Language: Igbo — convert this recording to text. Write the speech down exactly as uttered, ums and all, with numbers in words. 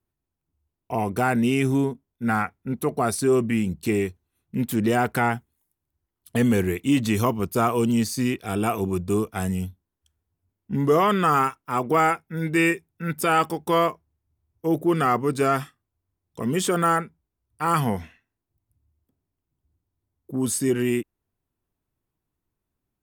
ọganihu na ntụkwasị obi nke ntuli aka emere iji họpụta onyeisi ala obodo anyị. Mgbe ọ na-agwa ndị nta akụkọ okwu n'Abuja, kọmishọna ahụ kwusiri